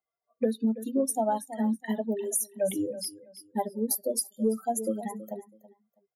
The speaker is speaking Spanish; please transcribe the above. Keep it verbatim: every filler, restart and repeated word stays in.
Los motivos abarcan árboles floridos, arbustos y hojas de gran tamaño.